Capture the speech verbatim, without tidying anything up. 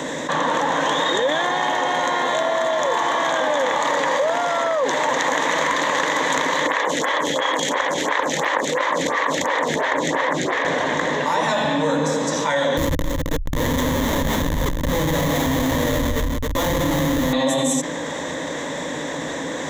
I have worked entirely.